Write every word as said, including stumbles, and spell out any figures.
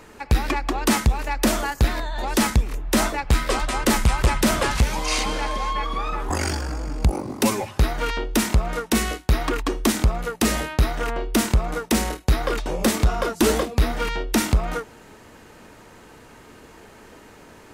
Roda, roda, roda com lasanha. Roda, roda, roda, roda com